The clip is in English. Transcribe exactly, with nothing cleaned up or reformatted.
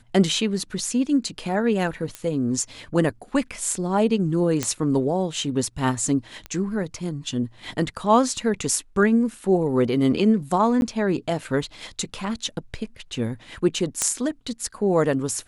and she was proceeding to carry out her things when a quick sliding noise from the wall she was passing drew her attention and caused her to spring forward in an involuntary effort to catch a picture which had slipped its cord and was